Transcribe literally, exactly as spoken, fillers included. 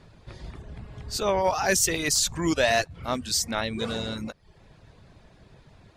So I say screw that. I'm just not even gonna